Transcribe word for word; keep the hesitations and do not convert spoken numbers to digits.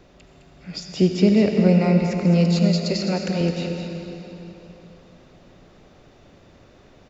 Мстители. Война бесконечности смотреть.